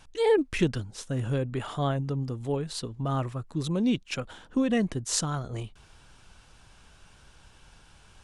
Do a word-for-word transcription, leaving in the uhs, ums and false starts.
Impudence! They heard behind them the voice of Marfa Kuzminicha, who had entered silently.